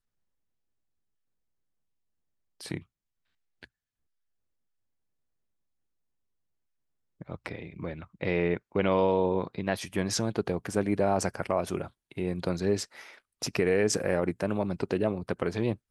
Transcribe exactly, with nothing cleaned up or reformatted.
Sí, ok, bueno. Eh, bueno, Ignacio, yo en este momento tengo que salir a sacar la basura. Y entonces, si quieres, eh, ahorita en un momento te llamo, ¿te parece bien?